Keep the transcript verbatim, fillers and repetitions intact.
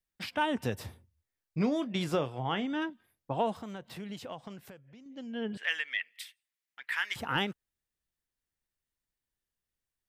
gestaltet. Nun, diese Räume brauchen natürlich auch ein verbindendes Element. Man kann nicht einfach